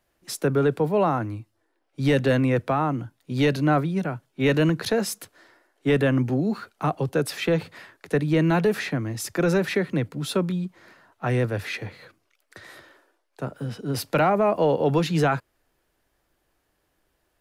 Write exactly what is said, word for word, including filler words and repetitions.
jste byli povoláni. Jeden je Pán, jedna víra, jeden křest, jeden Bůh a Otec všech, který je nade všemi, skrze všechny působí a je ve všech. Ta zpráva o, o boží záchraně